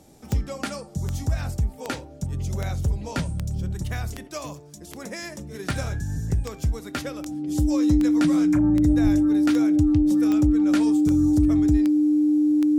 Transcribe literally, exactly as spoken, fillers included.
But you don't know what you asking for, yet you ask for more. Shut the casket door, it's when here, it is done. They thought you was a killer, you swore you'd never run. Nigga died with his gun, still up in the holster, it's coming in.